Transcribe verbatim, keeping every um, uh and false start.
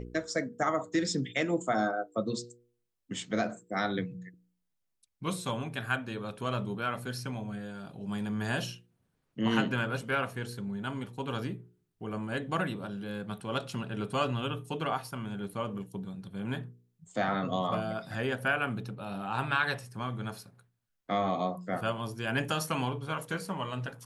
نفسك بتعرف ترسم حلو ف... فدوست، مش بدأت تتعلم وكده؟ بص، هو ممكن حد يبقى اتولد وبيعرف يرسم وما ي... وما ينميهاش، وحد ما امم. يبقاش بيعرف يرسم وينمي القدرة دي، ولما يكبر يبقى اللي ما اتولدش من... اللي اتولد من غير القدرة أحسن من اللي اتولد بالقدرة. أنت فاهمني؟ فعلا اه عندك حق. فهي فعلا بتبقى أهم حاجة تهتمك بنفسك. اه اه فعلا. فاهم قصدي؟ يعني أنت أصلا مولود بتعرف ترسم ولا أنت